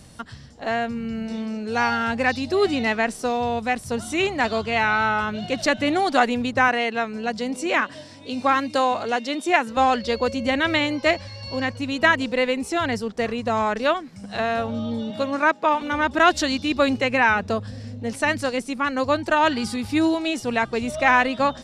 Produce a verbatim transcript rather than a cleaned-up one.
ehm, la gratitudine verso, verso il sindaco che, ha, che ci ha tenuto ad invitare l'agenzia, in quanto l'agenzia svolge quotidianamente un'attività di prevenzione sul territorio eh, un, con un, un approccio di tipo integrato, nel senso che si fanno controlli sui fiumi, sulle acque di scarico.